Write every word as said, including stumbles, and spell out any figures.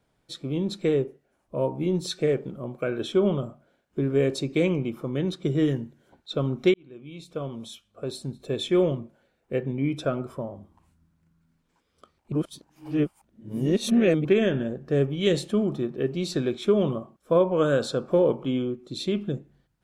videnskab og videnskaben om relationer vil være tilgængelig for menneskeheden som en del af visdommens præsentation af den nye tankeform. Det er studerende, der via studiet af disse lektioner forbereder sig på at blive disciple,